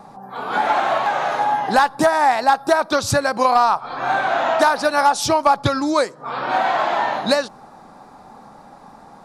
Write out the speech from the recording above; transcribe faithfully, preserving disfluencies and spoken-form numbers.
La terre, la terre te célébrera. Ta génération va te louer. Les